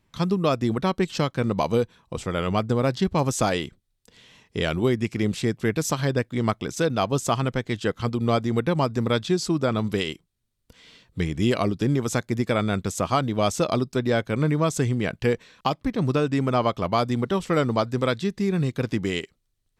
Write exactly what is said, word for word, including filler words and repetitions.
හඳුන්වා දීමට අපේක්ෂා කරන බව ඔස්ට්‍රේලියානු මධ්‍යම රජය පවසයි. ඒ අනුව ඉදිකිරීම් ක්ෂේත්‍රයට සහාය දැක්වීමක් ලෙස නව සහන පැකේජයක් හඳුන්වා දීමට මධ්‍යම රජය සූදානම් වේ. මෙහිදී අලුතින් නිවසක් ඉදි කරන්නන්ට සහ නිවාස අලුත් වැඩියා කරන නිවාස හිමියන්ට අත්පිට මුදල් දීමනාවක් ලබා දීමට ඔස්ට්‍රේලියානු මධ්‍යම රජය තීරණය කර තිබේ.